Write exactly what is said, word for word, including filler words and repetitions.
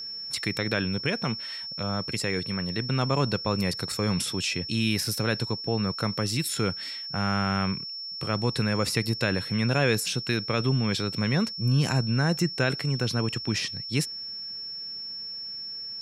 и так далее, но при этом э, притягивать внимание, либо наоборот дополнять, как в своем случае, и составлять такую полную композицию, э, проработанная во всех деталях. И мне нравится, что ты продумываешь этот момент. Ни одна деталька не должна быть упущена. Если